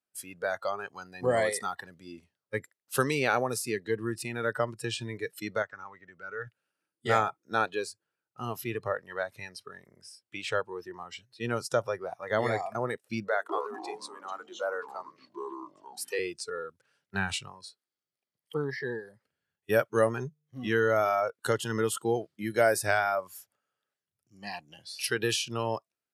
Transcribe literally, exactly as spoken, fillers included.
feedback on it when they know right. it's not going to be like, for me, I want to see a good routine at our competition and get feedback on how we can do better. Yeah. Not, not just, oh, feet apart in your back handsprings, be sharper with your motions, you know, stuff like that. Like I want to, yeah. I want to feedback on the routine so we know how to do better come states or nationals. For sure. Yep. Roman, hmm. you're uh, coaching in middle school. You guys have madness, traditional